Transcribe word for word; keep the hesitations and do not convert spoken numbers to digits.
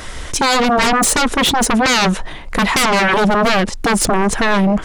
To even the unselfishness of love could hang or even yet did small time.